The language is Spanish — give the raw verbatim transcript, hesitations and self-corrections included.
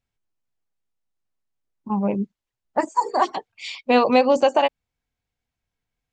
Bueno, me, me gusta estar